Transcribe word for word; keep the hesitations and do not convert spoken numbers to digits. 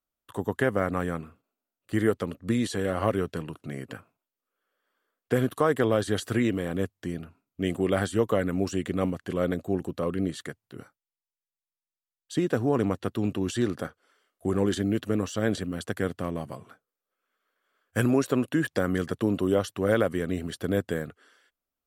koko kevään ajan, kirjoittanut biisejä ja harjoitellut niitä. Tehnyt kaikenlaisia striimejä nettiin, niin kuin lähes jokainen musiikin ammattilainen kulkutaudin iskettyä. Siitä huolimatta tuntui siltä, kuin olisin nyt menossa ensimmäistä kertaa lavalle. En muistanut yhtään, miltä tuntui astua elävien ihmisten eteen,